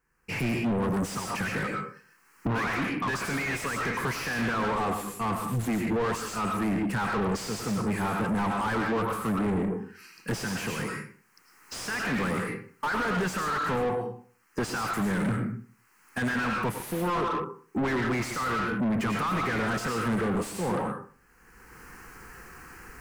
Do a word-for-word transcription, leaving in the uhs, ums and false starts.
hate more than self-checkout. Right. This to me is like the crescendo of, of the worst of the capitalist system that we have, that now I work for you, essentially. Secondly, I read this article this afternoon, and then before we, we started, when we jumped on together, I said I was going to go to the store.